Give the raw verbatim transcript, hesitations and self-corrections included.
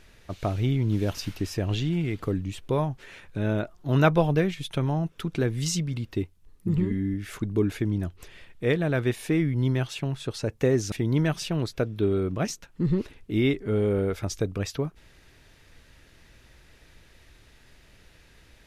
à Paris, Université Cergy, école du sport, euh, on abordait justement toute la visibilité mmh. du football féminin. Elle, elle avait fait une immersion sur sa thèse, fait une immersion au stade de Brest, mmh. et, euh, enfin stade brestois.